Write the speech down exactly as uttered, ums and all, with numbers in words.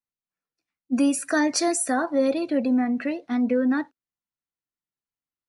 These sculptures are very rudimentary and do not